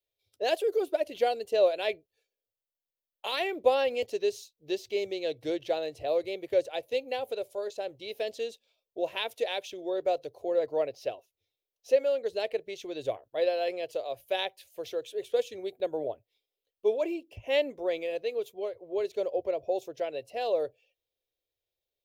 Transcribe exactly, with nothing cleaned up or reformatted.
And that's where it goes back to Jonathan Taylor. And I I am buying into this, this game being a good Jonathan Taylor game because I think now for the first time, defenses will have to actually worry about the quarterback run itself. Sam Ehlinger's not going to beat you with his arm, right? I think that's a, a fact for sure, especially in week number one. But what he can bring, and I think it's what, what is going to open up holes for Jonathan Taylor,